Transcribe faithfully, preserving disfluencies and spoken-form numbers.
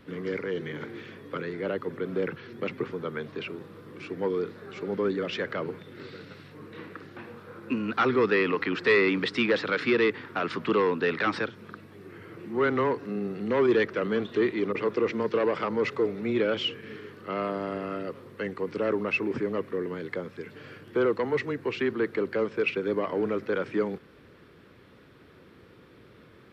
en R N A para llegar a comprender más profundamente su, su, modo de, su modo de llevarse a cabo. ¿Algo de lo que usted investiga se refiere al futuro del cáncer? Bueno, no directamente, y nosotros no trabajamos con miras a encontrar una solución al problema del cáncer. Pero como es muy posible que el cáncer se deba a una alteración